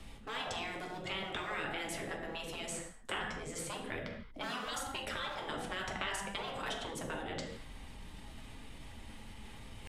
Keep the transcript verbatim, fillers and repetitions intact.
My dear little Pandora, answered Epimetheus, that is a secret, and you must be kind enough not to ask any questions about it.